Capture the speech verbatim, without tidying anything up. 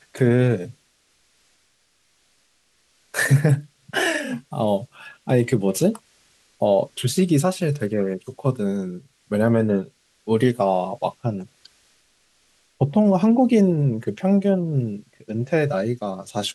그, 어, 아니, 그 뭐지? 어, 주식이 사실 되게 좋거든. 왜냐면은, 우리가 막 한, 보통 한국인 그 평균 그 은퇴 나이가